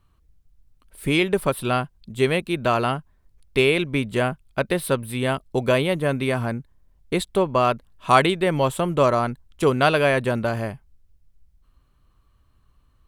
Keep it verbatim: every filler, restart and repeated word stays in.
Field ਫ਼ਸਲਾਂ ਜਿਵੇਂ ਕਿ ਦਾਲ਼ਾਂ, ਤੇਲ ਬੀਜਾਂ ਅਤੇ ਸਬਜ਼ੀਆਂ ਉਗਾਈਆਂ ਜਾਂਦੀਆਂ ਹਨ, ਇਸ ਤੋਂ ਬਾਅਦ ਹਾੜ੍ਹੀ ਦੇ ਮੌਸਮ ਦੌਰਾਨ ਝੋਨਾ ਲਗਾਇਆ ਜਾਂਦਾ ਹੈ।